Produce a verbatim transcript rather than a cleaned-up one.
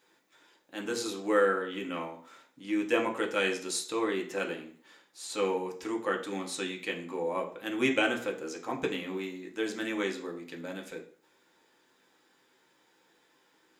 And this is where, you know, you democratize the storytelling. So through cartoons, so you can go up, and we benefit as a company. We there's many ways where we can benefit.